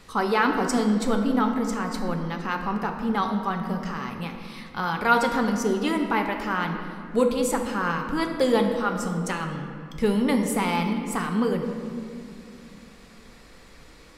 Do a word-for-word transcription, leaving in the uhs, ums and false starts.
ขอย้ำขอเชิญชวนพี่น้องประชาชนนะคะพร้อมกับพี่น้ององค์กรเครือข่ายเนี่ยเราจะทำหนังสือยื่นไปประธานวุฒิสภาเพื่อเตือนความทรงจำถึง หนึ่งแสนสามหมื่น